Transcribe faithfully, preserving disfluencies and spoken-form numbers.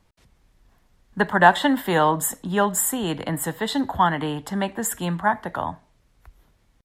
The production fields yield seed in sufficient quantity to make the scheme practical.